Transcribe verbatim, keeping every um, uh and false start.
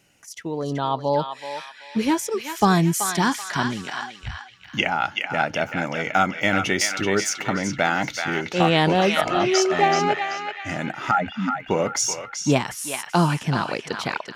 tooling novel. We have some we have fun, some fun stuff, stuff coming up. up. Yeah, yeah, yeah, definitely. Um, Anna J. Stewart's coming back to talk books and, and high books. Yes. yes. Oh, I cannot oh, wait I cannot to chat.